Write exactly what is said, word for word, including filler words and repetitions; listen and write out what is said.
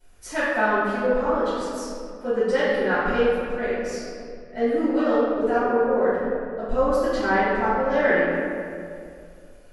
Tech-bound people-apologists, for the dead cannot pay for praise, and who will, without reward, oppose the tide of popularity?